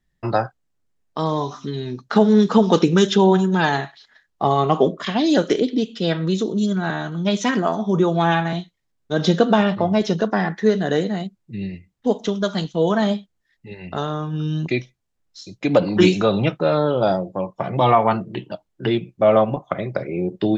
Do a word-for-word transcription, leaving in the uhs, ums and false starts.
Không ta? Ờ, ừm, không không có tính metro nhưng mà ờ, nó cũng khá nhiều tiện ích đi kèm, ví dụ như là ngay sát nó có hồ điều hòa này, gần trường cấp ba Ừ. có ngay trường cấp ba Hàn Thuyên ở đấy này, Ừ. thuộc trung tâm thành phố này. Ừ. Ờm, cái cái bệnh viện đi gần nhất á là vào khoảng bao lâu anh đi, đi bao lâu mất khoảng, tại tôi